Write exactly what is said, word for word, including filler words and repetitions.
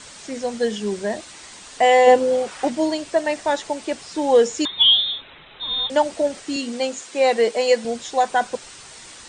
precisam de ajuda. Um, o bullying também faz com que a pessoa se não confie nem sequer em adultos, lá está,